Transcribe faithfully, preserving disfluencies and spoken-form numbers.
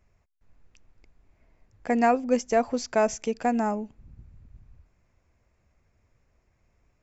канал в гостях у сказки канал